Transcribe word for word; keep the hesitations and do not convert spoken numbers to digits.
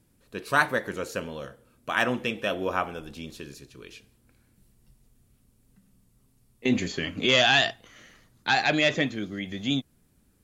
The track records are similar, but I don't think that we'll have another Gene Chizik situation. Interesting. Yeah, I, I, I mean, I tend to agree. The Gene